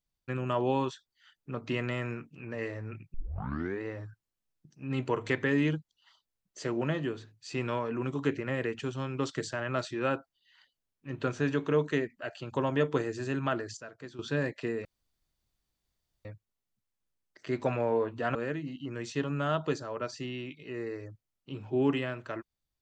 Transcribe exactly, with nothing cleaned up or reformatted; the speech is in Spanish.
tienen una voz, no tienen eh, eh, ni por qué pedir, según ellos, sino el único que tiene derecho son los que están en la ciudad. Entonces yo creo que aquí en Colombia pues ese es el malestar que sucede, que, que como ya no ver y, y no hicieron nada, pues ahora sí eh, injurian,